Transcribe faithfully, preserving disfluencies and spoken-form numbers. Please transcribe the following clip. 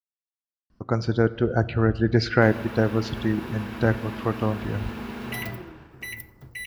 are considered to accurately describe the diversity in Daguerreotypia.